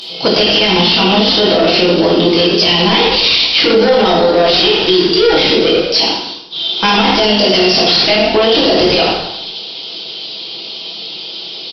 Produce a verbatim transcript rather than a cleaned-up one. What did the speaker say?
প্রত্যেকটা সমস্ত দর্শক বন্ধুদের জানাই শুভ নববর্ষের দ্বিতীয় শুভেচ্ছা। আমার চ্যানেলটা যারা সাবস্ক্রাইব করেছো তাদের